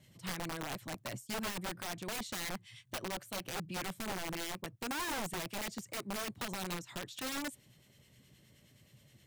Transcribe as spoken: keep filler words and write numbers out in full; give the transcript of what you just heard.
time in your life like this. You have your graduation that looks like a beautiful movie with the music, and it's just, it really pulls on those heartstrings.